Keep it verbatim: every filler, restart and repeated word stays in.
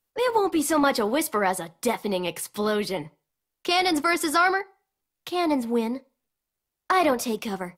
It won't be so much a whisper as a deafening explosion. Cannons versus armor? Cannons win. I don't take cover.